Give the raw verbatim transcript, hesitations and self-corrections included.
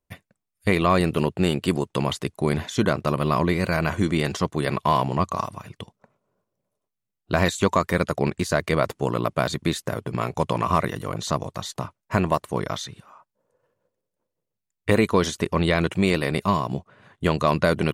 Ei laajentunut niin kivuttomasti kuin sydäntalvella oli eräänä hyvien sopujen aamuna kaavailtu. Lähes joka kerta, kun isä kevätpuolella pääsi pistäytymään kotona Harjajoen savotasta, hän vatvoi asiaa. Erikoisesti on jäänyt mieleeni aamu, jonka on täytynyt